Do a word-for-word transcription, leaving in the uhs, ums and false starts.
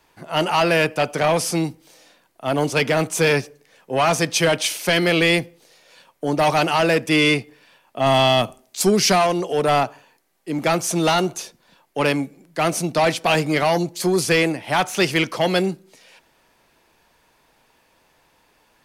an alle da draußen, an unsere ganze Oase Church Family und auch an alle, die äh, zuschauen oder im ganzen Land oder im ganzen deutschsprachigen Raum zusehen. Herzlich willkommen.